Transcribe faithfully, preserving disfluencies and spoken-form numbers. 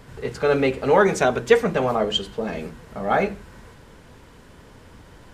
it's going to make an organ sound, but different than what I was just playing. All right?